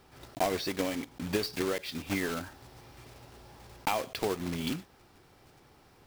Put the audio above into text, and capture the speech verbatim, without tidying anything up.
obviously going this direction here out toward me.